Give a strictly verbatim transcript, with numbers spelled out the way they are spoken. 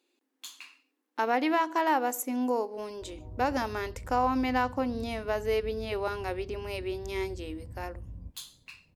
Abali baakala abasinga obungi bagamba nti kawoomerako nnyo enva z'ebinyeebwa nga birimu ebyennyanja ebikalu.